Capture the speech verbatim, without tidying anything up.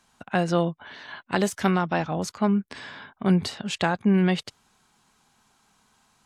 Also, alles kann dabei rauskommen und starten möchte